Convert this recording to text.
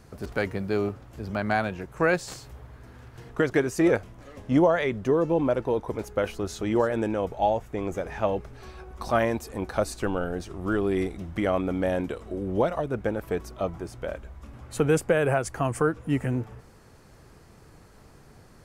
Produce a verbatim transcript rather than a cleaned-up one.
What this bed can do is my manager, Chris. Chris, good to see you. You are a durable medical equipment specialist, so you are in the know of all things that help clients and customers really be on the mend. What are the benefits of this bed? So this bed has comfort. You can